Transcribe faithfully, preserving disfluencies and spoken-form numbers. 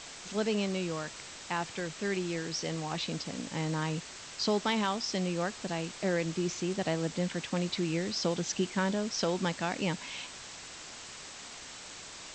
was living in New York after thirty years in Washington, and I sold my house in New York that I, or in D C that I lived in for twenty-two years, sold a ski condo, sold my car, you know.